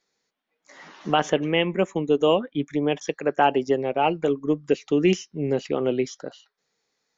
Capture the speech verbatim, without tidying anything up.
Va ser membre fundador i primer secretari general del Grup d'Estudis Nacionalistes.